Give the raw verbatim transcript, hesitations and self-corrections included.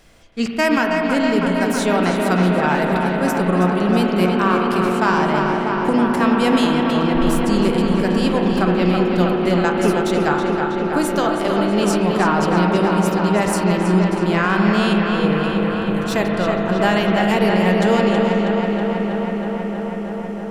Il tema dell'educazione familiare, perché questo probabilmente ha a che fare con un cambiamento nello stile educativo, un cambiamento della società. Questo è un ennesimo caso, ne abbiamo visto diversi negli ultimi anni e certo andare a indagare le ragioni